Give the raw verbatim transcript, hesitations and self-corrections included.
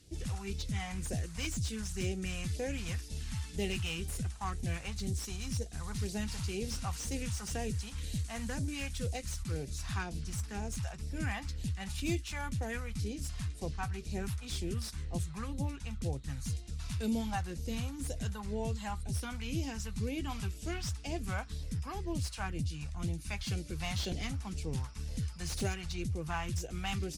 which ends this Tuesday, May thirtieth, delegates, partner agencies, representatives of civil society, and W H O experts have discussed current and future priorities for public health issues of global importance. Among other things, the World Health Assembly has agreed on the first ever global strategy on infection prevention and control. The strategy provides member